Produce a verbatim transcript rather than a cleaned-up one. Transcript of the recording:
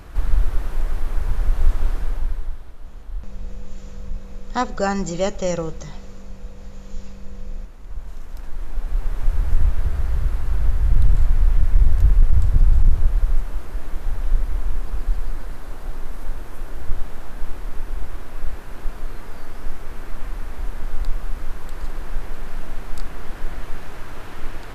Афган, девятая рота.